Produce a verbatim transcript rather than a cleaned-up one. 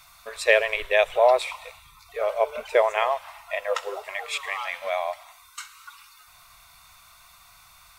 Never had any death loss uh, up until now, and they're working extremely well.